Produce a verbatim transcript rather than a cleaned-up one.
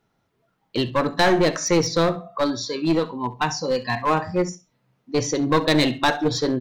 El portal de acceso, concebido como paso de carruajes, desemboca en el patio central